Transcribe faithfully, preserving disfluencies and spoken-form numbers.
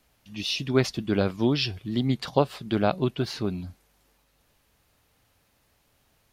Du sud-ouest de la Vosges limitrophe de la Haute-Saône.